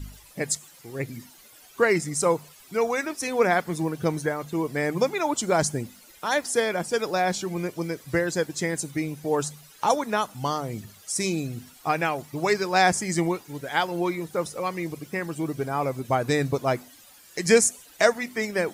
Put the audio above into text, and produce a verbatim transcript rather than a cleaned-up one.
That's crazy. Crazy. So, you know, we'll end up seeing what happens when it comes down to it, man. Let me know what you guys think. I've said, I said it last year when the, when the Bears had the chance of being forced. I would not mind seeing, uh, now, the way that last season with, with the Allen Williams stuff, I mean, but the cameras would have been out of it by then, but like, it just, everything that